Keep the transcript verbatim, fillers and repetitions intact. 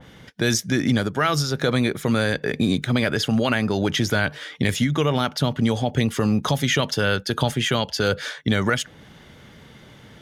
There's the, you know, the browsers are coming from a coming at this from one angle, which is that, you know, if you've got a laptop and you're hopping from coffee shop to, to coffee shop to, you know, restaurant